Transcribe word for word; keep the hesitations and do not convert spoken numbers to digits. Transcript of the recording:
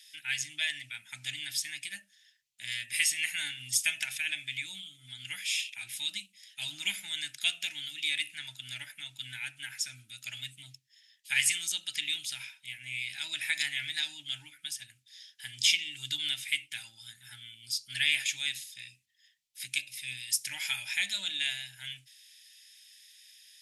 عايزين بقى نبقى محضرين نفسنا كده بحيث ان احنا نستمتع فعلا باليوم وما نروحش على الفاضي، او نروح ونتقدر ونقول يا ريتنا ما كنا رحنا وكنا قعدنا احسن بكرامتنا. فعايزين نظبط اليوم صح. يعني اول حاجه هنعملها اول ما نروح مثلا هنشيل هدومنا في حته، او هنريح شويه في في, في استراحه او حاجه، ولا هن